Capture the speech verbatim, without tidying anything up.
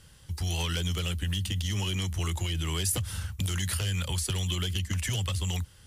Pour la Nouvelle République et Guillaume Reynaud pour le Courrier de l'Ouest. De l'Ukraine au Salon de l'Agriculture en passant donc